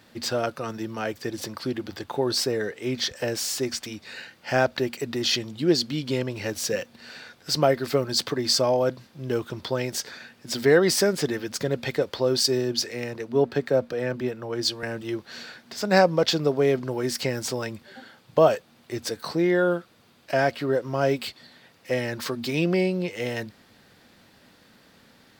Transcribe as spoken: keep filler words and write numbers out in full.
Talk on the mic that is included with the Corsair H S sixty Haptic Edition U S B gaming headset. This microphone is pretty solid, no complaints. It's very sensitive. It's going to pick up plosives and it will pick up ambient noise around you. It doesn't have much in the way of noise canceling, but it's a clear, accurate mic, and for gaming and